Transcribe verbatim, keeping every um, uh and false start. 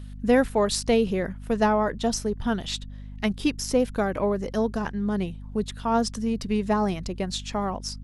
Therefore stay here, for thou art justly punished, and keep safeguard over the ill-gotten money, which caused thee to be valiant against Charles.